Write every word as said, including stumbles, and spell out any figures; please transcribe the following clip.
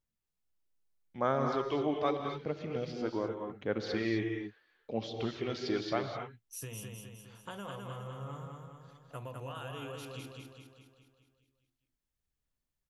Mas eu tô voltado mesmo para finanças agora. Eu quero ser consultor financeiro, sabe? Sim. Ah, não, é uma, é uma boa área. Eu acho que